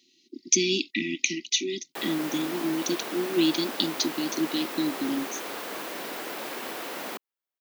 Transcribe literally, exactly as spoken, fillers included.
They are captured and then loaded or ridden into battle by goblins.